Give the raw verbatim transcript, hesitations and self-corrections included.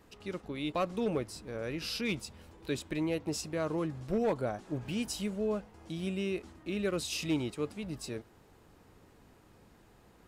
Кирку и подумать, решить, то есть принять на себя роль бога, убить его или, или расчленить. Вот видите?